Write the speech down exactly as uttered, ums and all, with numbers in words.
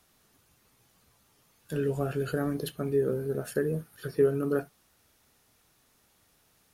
El lugar, ligeramente expandido desde la feria, recibe el nombre actual de Plaza Mayor.